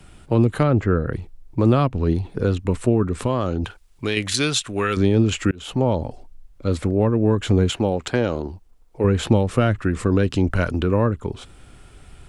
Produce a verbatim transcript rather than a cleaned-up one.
On the contrary, monopoly, as before defined, may exist where the industry is small, as the waterworks in a small town, or a small factory for making patented articles.